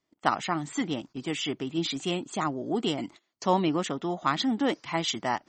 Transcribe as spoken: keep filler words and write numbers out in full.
早上四点，也就是北京时间下午五点，从美国首都华盛顿开始的